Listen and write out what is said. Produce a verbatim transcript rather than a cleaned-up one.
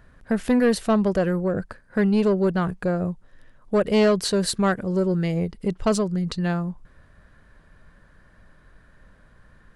Her fingers fumbled at her work. Her needle would not go. What ailed so smart a little maid? It puzzled me to know.